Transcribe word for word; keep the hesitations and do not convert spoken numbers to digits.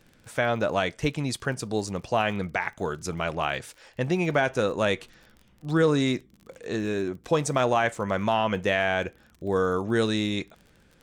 found that like taking these principles and applying them backwards in my life and thinking about the like really uh, points in my life where my mom and dad were really